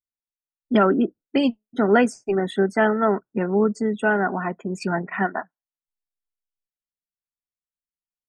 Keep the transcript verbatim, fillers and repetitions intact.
有一一种类型的书，像那种人物自传的，我还挺喜欢看的。